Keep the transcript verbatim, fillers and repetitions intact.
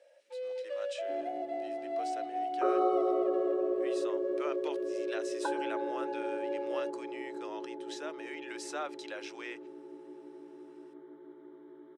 qui montrent les matchs euh, des, des postes américains. Eux, ils sont, peu importe, il a, c'est sûr, il, a moins de, il est moins connu qu'Henry, tout ça, mais eux, ils le savent qu'il a joué